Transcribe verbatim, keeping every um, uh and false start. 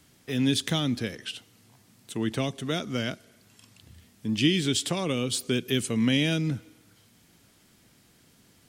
in this context. So we talked about that. And Jesus taught us that if a man